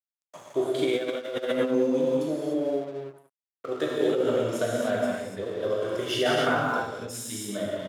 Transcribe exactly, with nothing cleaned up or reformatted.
porque ela é muito protetora também dos animais, entendeu? Ela protegia a mata em si, né?